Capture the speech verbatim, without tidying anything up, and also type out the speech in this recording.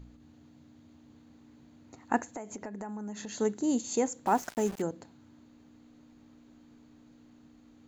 а кстати когда мы на шашлыки исчез пасха идет